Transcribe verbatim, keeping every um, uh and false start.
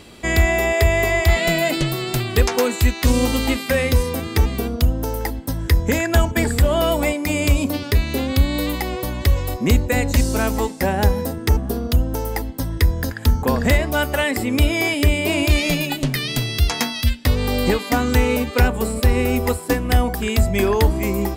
Depois de tudo que fez e não pensou em mim, me pede pra voltar, correndo atrás de mim. Eu falei pra você e você não quis me ouvir.